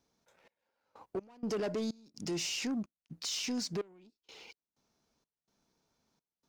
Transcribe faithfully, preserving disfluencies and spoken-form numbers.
Aux moines de l'abbaye de Shrewsbury,